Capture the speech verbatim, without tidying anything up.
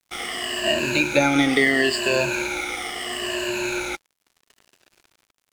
And deep down in there is the